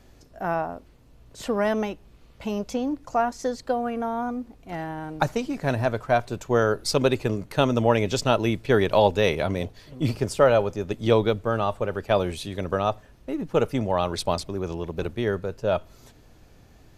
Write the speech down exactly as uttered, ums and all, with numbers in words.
uh, ceramic painting classes going on, and I think you kind of have it crafted to where somebody can come in the morning and just not leave, period, all day. I mean, you can start out with the, the yoga, burn off whatever calories you're going to burn off, maybe put a few more on responsibly with a little bit of beer, but uh,